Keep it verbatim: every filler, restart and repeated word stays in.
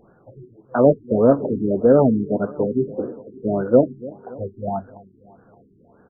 abasaba kuzajya bahamagara polisi ikaza kubajyana